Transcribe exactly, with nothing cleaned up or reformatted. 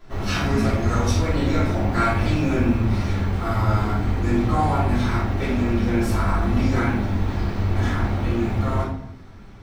ทางบริษัทของเราช่วยในเรื่องของการให้เงินเงินก้อนนะครับเป็นเงินเดือนสามเดือนนะครับเป็นเงินก้อน